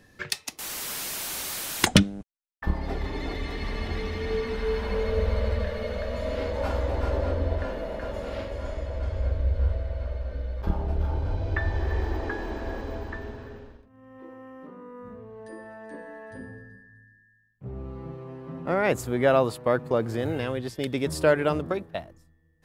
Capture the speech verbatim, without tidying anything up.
All right, so we got all the spark plugs in. Now we just need to get started on the brake pads.